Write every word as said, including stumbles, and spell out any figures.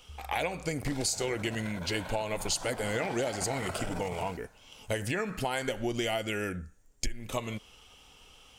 I don't think people still are giving Jake Paul enough respect, and they don't realize it's only going to keep it going longer. Like, if you're implying that Woodley either didn't come in